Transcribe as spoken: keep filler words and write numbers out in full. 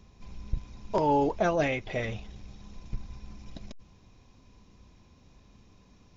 Oh, L A Pay.